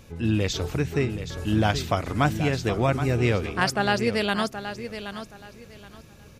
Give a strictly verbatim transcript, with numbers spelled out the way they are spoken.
les ofrece las farmacias de guardia de hoy. Hasta las diez de la noche.